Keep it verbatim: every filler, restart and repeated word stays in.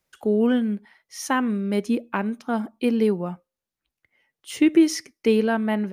skolen sammen med de andre elever. Typisk deler man